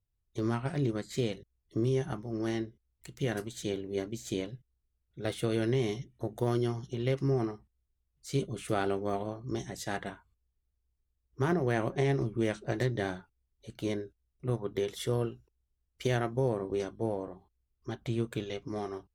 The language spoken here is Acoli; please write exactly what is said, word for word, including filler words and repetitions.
I mwaka alip acel mia abongwen ki pyera abicel wiye abicel, lacoyone ogonyo I leb munu ci ocwalo woko me acata. Man oweko en oywek adada I kin lobo del col pyera aboro wiye aboro ma tiyo ki leb munu.